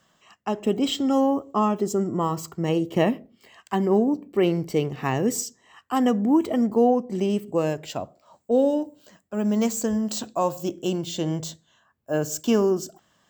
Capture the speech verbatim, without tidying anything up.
A traditional artisan mask maker, an old printing house, and a wood and gold leaf workshop, all reminiscent of the ancient uh, skills